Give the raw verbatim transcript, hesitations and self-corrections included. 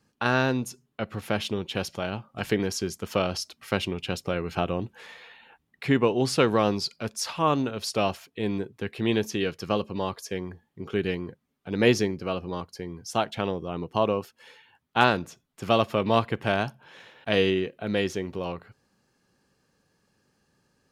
and a professional chess player. I think this is the first professional chess player we've had on. Kuba also runs a ton of stuff in the community of developer marketing, including an amazing developer marketing Slack channel that I'm a part of, and Developer Market Pair, a amazing blog.